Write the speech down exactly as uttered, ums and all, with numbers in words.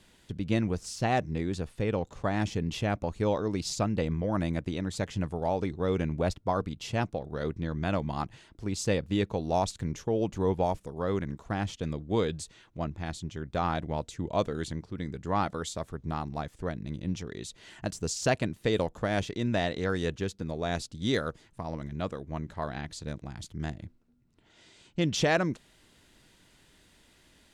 To begin with sad news, a fatal crash in Chapel Hill early Sunday morning at the intersection of Raleigh Road and West Barbie Chapel Road near Meadowmont. Police say a vehicle lost control, drove off the road, and crashed in the woods. One passenger died while two others, including the driver, suffered non-life-threatening injuries. That's the second fatal crash in that area just in the last year, following another one-car accident last May. In Chatham,